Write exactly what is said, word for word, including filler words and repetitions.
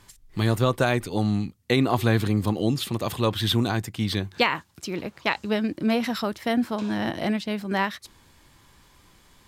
Maar je had wel tijd om één aflevering van ons, van het afgelopen seizoen, uit te kiezen. Ja, tuurlijk. Ja, ik ben een mega groot fan van uh, N R C Vandaag.